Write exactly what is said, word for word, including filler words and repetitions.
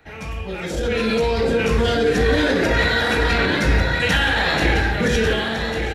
With the Chevy Ward Democratic Community.